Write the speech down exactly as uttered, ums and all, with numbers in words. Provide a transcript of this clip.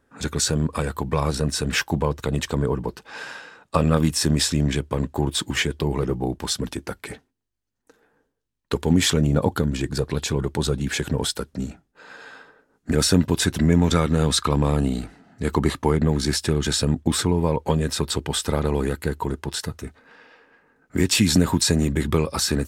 řekl jsem a jako blázen jsem škubal tkaničkami od bot. A navíc si myslím, že pan Kurz už je touhle dobou po smrti taky. To pomyšlení na okamžik zatlačilo do pozadí všechno ostatní. Měl jsem pocit mimořádného zklamání, jako bych pojednou zjistil, že jsem usiloval o něco, co postrádalo jakékoliv podstaty. Větší znechucení bych byl asi necítil.